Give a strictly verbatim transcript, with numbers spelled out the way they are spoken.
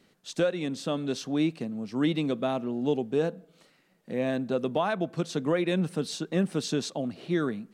studying some this week and was reading about it a little bit. And uh, the Bible puts a great emphasis, emphasis on hearing.